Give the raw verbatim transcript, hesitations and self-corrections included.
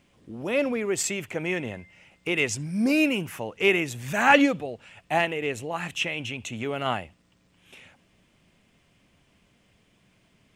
When we receive communion, it is meaningful, it is valuable, and it is life-changing to you and I.